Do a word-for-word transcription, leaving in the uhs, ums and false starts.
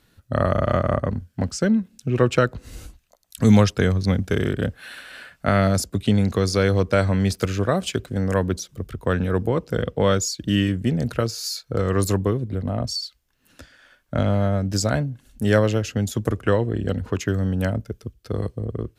Максим Журавчак. Ви можете його знайти спокійненько за його тегом «Містер Журавчик». Він робить суперприкольні роботи. Ось, і він якраз розробив для нас дизайн. Я вважаю, що він суперкльовий, я не хочу його міняти. Тобто